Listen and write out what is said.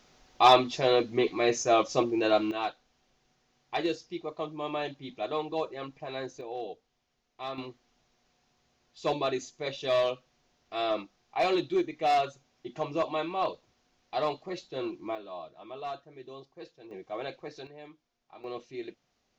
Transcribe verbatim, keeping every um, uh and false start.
I'm trying to make myself something that I'm not. I just speak what comes to my mind, people. I don't go out there and plan and say, oh, I'm somebody special. Um, I only do it because it comes out my mouth. I don't question my Lord. And my Lord tell me don't question him. Because when I question him, I'm going to feel